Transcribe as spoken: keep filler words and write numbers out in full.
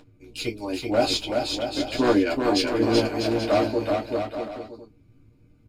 Kinglake West, West, Victoria, Australia,